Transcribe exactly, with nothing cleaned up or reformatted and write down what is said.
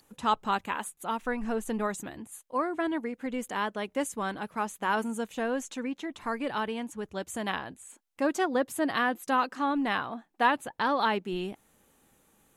top podcasts offering host endorsements, or run a reproduced ad like this one across thousands of shows to reach your target audience with Libsyn Ads. Go to libsyn ads dot com now. That's L I B